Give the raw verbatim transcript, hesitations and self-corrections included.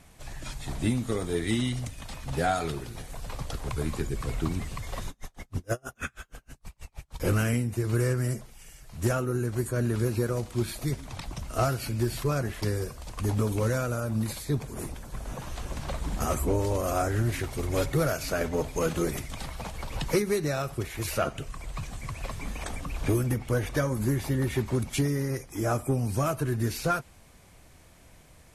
Și dincolo de vii, dealurile, acoperite de păduri. Da, înainte vreme, dealurile pe care le vezi erau pustii, arse de soare și de dogoreala nisipului. Acum a ajuns și curmătura să aibă păduri. Îi vede acum și satul. De unde pășteau gâsile și purceie, e acum vatră de sat.